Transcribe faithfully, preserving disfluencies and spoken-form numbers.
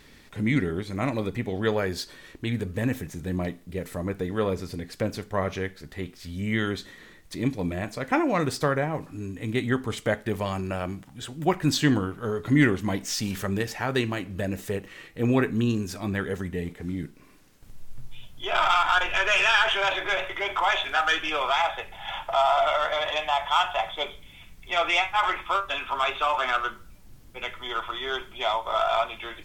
commuters, and I don't know that people realize maybe the benefits that they might get from it. They realize it's an expensive project. It takes years to implement. So I kind of wanted to start out and, and get your perspective on um, what consumer or commuters might see from this, how they might benefit, and what it means on their everyday commute. Yeah, I, I think actually that's a good, good question. That may be able to ask it uh, in that context. Because, you know, the average person, for myself, and I've been a commuter for years, you know, uh, on New Jersey